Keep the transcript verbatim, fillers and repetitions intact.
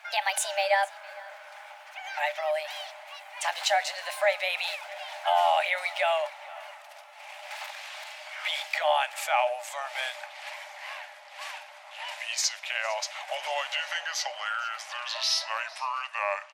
Get my teammate up. Alright, Broly. Time to charge into the fray, baby. Oh, here we go. Be gone, foul vermin. You beast of chaos. Although I do think it's hilarious, there's a sniper that